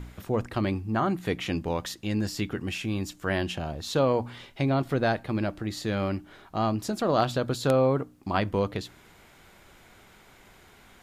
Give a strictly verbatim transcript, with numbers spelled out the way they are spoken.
forthcoming nonfiction books in the Secret Machines franchise. So hang on for that, coming up pretty soon. Um, since our last episode, my book has